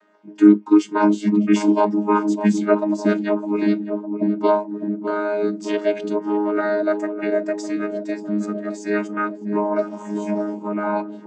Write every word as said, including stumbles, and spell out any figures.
De cauchemar, j'ai des choses à pouvoir, spécial va commencer à venir voler, on bat, euh, direct pour la, l'attaque, l'attaque, c'est la vitesse de nos adversaires, maintenant la confusion, voilà.